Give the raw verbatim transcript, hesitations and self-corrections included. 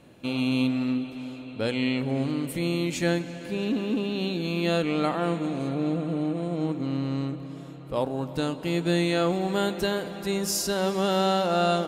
بل هم في شك يلعبون فارتقب يوم تأتي السماء